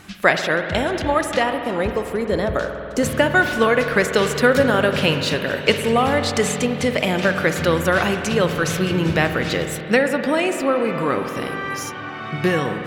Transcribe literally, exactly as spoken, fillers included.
Fresher and more static and wrinkle-free than ever. Discover Florida Crystal's Turbinado cane sugar. Its large, distinctive amber crystals are ideal for sweetening beverages. There's a place where we grow things. Build